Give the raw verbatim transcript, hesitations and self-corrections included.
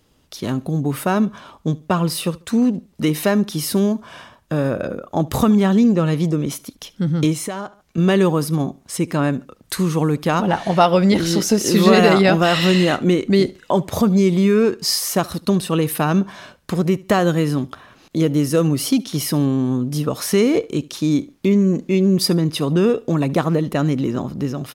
qui incombe aux femmes, on parle surtout des femmes qui sont euh, en première ligne dans la vie domestique. Mmh. Et ça, malheureusement, c'est quand même toujours le cas. Voilà, on va revenir Et, sur ce sujet voilà, d'ailleurs. On va revenir. Mais, Mais en premier lieu, ça retombe sur les femmes pour des tas de raisons. Il y a des hommes aussi qui sont divorcés et qui, une, une semaine sur deux, ont la garde alternée de les en, des enfants.